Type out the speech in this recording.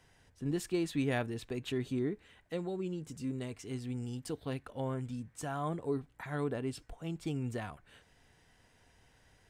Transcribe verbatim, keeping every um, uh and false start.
So in this case, we have this picture here, and what we need to do next is we need to click on the down or arrow that is pointing down.